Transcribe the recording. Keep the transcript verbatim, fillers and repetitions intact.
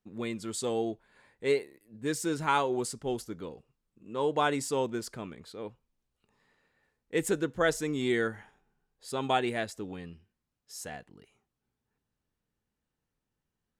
wins or so. It, this is how it was supposed to go. Nobody saw this coming. So it's a depressing year. Somebody has to win, sadly.